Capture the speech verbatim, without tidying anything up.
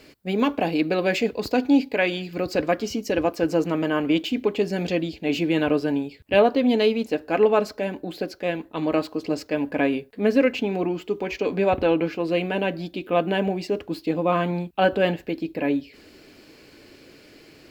Vyjma Prahy byl ve všech ostatních krajích v roce dva tisíce dvacet zaznamenán větší počet zemřelých než živě narozených. Relativně nejvíce v Karlovarském, Ústeckém a Moravskoslezském kraji. K meziročnímu růstu počtu obyvatel došlo zejména díky kladnému výsledku stěhování, ale to jen v pěti krajích.